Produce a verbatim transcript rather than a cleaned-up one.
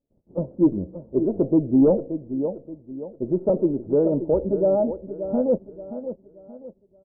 Excuse me. Is this a big deal? Big deal? Big deal? Is this something that's very important to God? Turn with, turn with, turn with.